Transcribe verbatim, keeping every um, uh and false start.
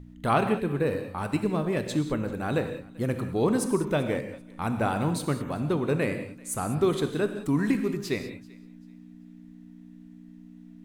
டார்கெட்டை விட அதிகமாவே அச்சீவ் பண்ணதுனால எனக்கு போனஸ் கொடுத்தாங்க. அந்த அனௌன்ஸ்மெண்ட் வந்த உடனே சந்தோஷத்துல துள்ளி குதிச்சேன்.